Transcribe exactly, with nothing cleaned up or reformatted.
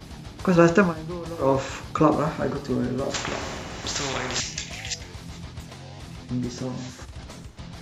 Cause last time I go a lot of club lah, I go to a lot of club, so I in this song.